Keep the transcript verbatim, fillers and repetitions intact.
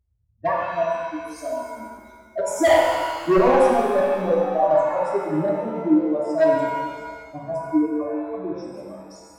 That must be the Son. Except, we also let you know that God has absolutely nothing to do with what scientists. It has to do with what publishing device.